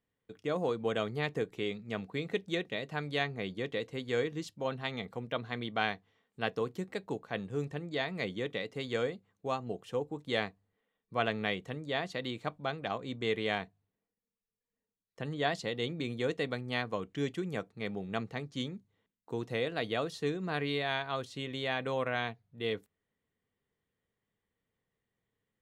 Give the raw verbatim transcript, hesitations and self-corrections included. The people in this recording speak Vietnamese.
được Giáo hội Bồ Đào Nha thực hiện nhằm khuyến khích giới trẻ tham gia Ngày Giới Trẻ Thế Giới Lisbon hai không hai ba là tổ chức các cuộc hành hương thánh giá Ngày Giới Trẻ Thế Giới qua một số quốc gia, và lần này thánh giá sẽ đi khắp bán đảo Iberia. Thánh giá sẽ đến biên giới Tây Ban Nha vào trưa Chủ nhật ngày năm tháng chín, cụ thể là giáo xứ Maria Auxiliadora de